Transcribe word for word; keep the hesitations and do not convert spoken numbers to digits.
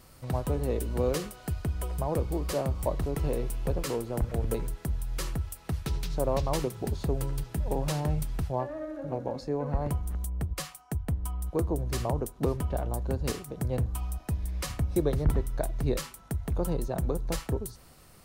ngoài cơ thể với máu được hút ra khỏi cơ thể với tốc độ dòng ổn định. Sau đó máu được bổ sung O hai hoặc loại bỏ xê O hai. Cuối cùng thì máu được bơm trả lại cơ thể bệnh nhân. Khi bệnh nhân được cải thiện, có thể giảm bớt tốc độ